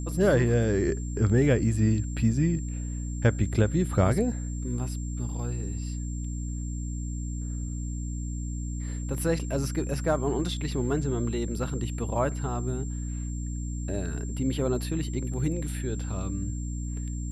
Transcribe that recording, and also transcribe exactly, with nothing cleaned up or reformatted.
Ja, hier, mega easy peasy. Happy clappy, Frage? Was, was bereue ich? Tatsächlich, also es, gibt, es gab unterschiedliche Momente in meinem Leben, Sachen, die ich bereut habe, äh, die mich aber natürlich irgendwo hingeführt haben.